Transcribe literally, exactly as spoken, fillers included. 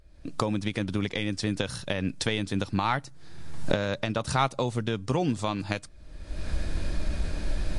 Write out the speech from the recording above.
Komend weekend bedoel ik eenentwintig en tweeëntwintig maart. Uh, en dat gaat over de bron van het